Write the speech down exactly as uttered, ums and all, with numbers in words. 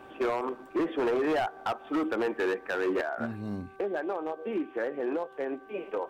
Es una idea absolutamente descabellada. Uh-huh. Es la no noticia, es el no sentido